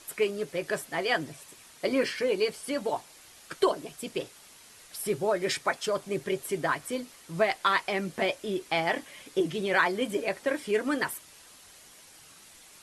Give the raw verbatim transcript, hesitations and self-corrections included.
неприкосновенности лишили всего. Кто я теперь? Всего лишь почетный председатель вэ а эм пэ и эр и генеральный директор фирмы НАС.